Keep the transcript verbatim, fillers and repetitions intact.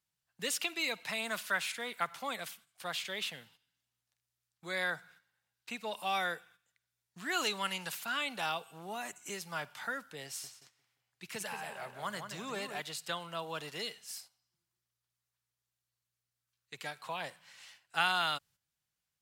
This can be a pain of frustration, a point of frustration where people are really wanting to find out what is my purpose because, because I, I, I want to do it, it, I just don't know what it is. It got quiet. Uh,